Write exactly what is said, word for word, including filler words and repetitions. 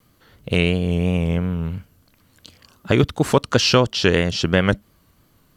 היו תקופות קשות ש, שבאמת